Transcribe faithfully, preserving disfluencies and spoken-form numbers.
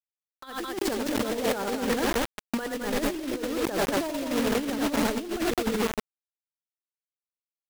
మన